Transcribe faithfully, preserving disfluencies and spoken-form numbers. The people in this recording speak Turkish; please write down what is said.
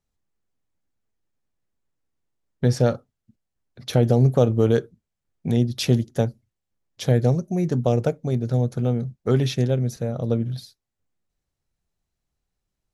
Mesela çaydanlık vardı böyle, neydi, çelikten. Çaydanlık mıydı, bardak mıydı tam hatırlamıyorum. Öyle şeyler mesela alabiliriz.